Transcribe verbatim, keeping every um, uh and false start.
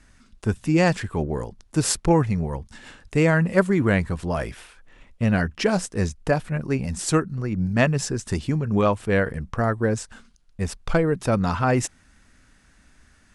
The theatrical world, the sporting world, they are in every rank of life and are just as definitely and certainly menaces to human welfare and progress as pirates on the high seas.